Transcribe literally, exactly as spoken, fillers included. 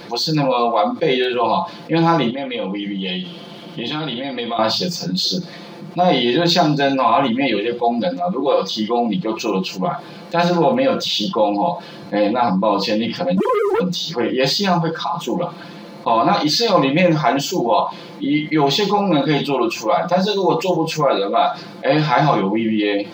不是那么完备，就是说哈，因为它里面没有 V B A， 也就是它里面没办法写程式。那也就象征哦，它里面有一些功能啊，如果有提供你就做得出来，但是如果没有提供哦，哎，那很抱歉，你可能问题会也是一样会卡住了。哦，那 Excel 里面函数哦，有些功能可以做得出来，但是如果做不出来怎么办？哎，还好有 V B A。